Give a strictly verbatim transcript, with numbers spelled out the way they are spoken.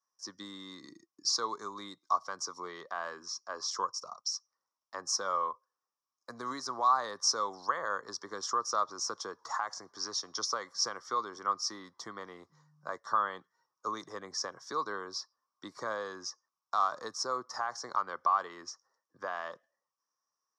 to be so elite offensively as as shortstops. And so, and the reason why it's so rare is because shortstops is such a taxing position. Just like center fielders, you don't see too many like current elite hitting center fielders because uh, it's so taxing on their bodies that